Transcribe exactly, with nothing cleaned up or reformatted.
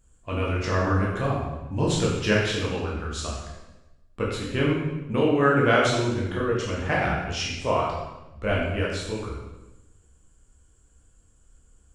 Another charmer had come, most objectionable in her sight. But to him no word of absolute encouragement had, as she thought, been yet spoken.